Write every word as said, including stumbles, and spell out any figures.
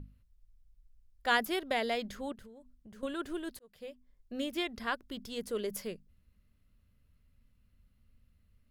কাজের বেলায় ঢু ঢু ঢুলুঢুলু চোখে নিজের ঢাক পিটিয়ে চলেছে।